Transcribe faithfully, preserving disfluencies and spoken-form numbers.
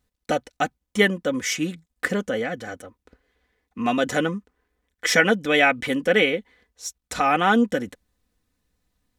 तत् अत्यन्तं शीघ्रतया जातम् । मम धनं क्षणद्वयाभ्यन्तरे स्थानान्तरितम् ।